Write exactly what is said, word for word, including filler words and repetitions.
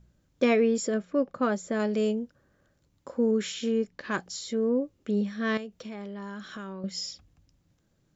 there is a food court selling Kushikatsu behind Kaela's house.